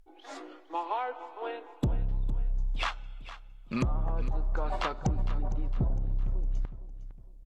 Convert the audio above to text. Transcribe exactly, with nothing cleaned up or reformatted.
My heart went. Yeah, yeah. My heart just got stuck between these.